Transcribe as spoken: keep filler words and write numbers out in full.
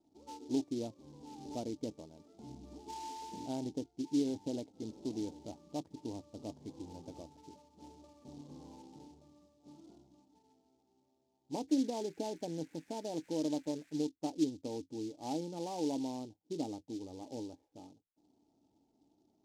Lukija Kari Ketonen. Äänitetty Ear Selectin studiossa kaksituhattakaksikymmentäkaksi. Matilda oli käytännössä sävelkorvaton, mutta intoutui aina laulamaan hyvällä tuulella ollessaan.